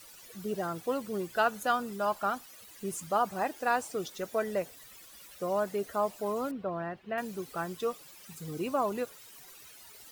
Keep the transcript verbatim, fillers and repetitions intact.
भिरांकूळ भुंयकाप जावन लोकांक हिसबाभायर त्रास सोंसचे पडले. तो देखाव पळोवन दोळ्यांतल्यान दुकांच्यो झरी व्हांवल्यो.